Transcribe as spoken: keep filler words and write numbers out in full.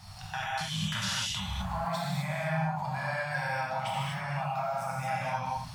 Aqui, nós viemos poder construir uma casa de